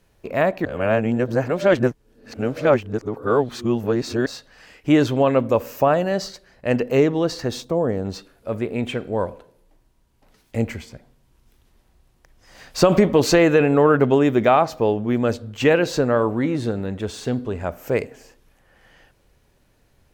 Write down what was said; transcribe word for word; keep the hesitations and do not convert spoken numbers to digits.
accurate. He is one of the finest and ablest historians of the ancient world. Interesting. Some people say that in order to believe the gospel, we must jettison our reason and just simply have faith.